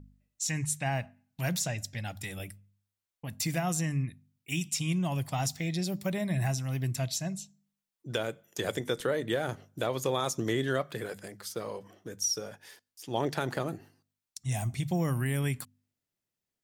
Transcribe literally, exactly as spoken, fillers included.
since that website's been updated. Like what, two thousand eighteen, all the class pages were put in and it hasn't really been touched since? That, yeah, I think that's right. Yeah. That was the last major update, I think. So it's, uh, it's a long time coming. Yeah. And people were really